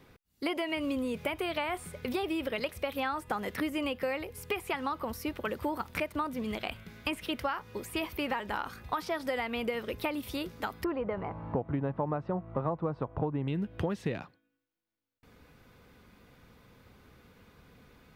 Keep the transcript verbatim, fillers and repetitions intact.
Le domaine mini t'intéresse? Viens vivre l'expérience dans notre usine-école spécialement conçue pour le cours en traitement du minerai. Inscris-toi au C F P Val-d'Or. On cherche de la main-d'œuvre qualifiée dans tous les domaines. Pour plus d'informations, rends-toi sur prodesmines point c a.